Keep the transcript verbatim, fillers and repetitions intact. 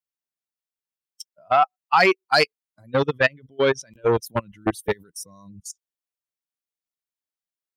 Uh, I I I know the Venga Boys. I know it's one of Drew's favorite songs.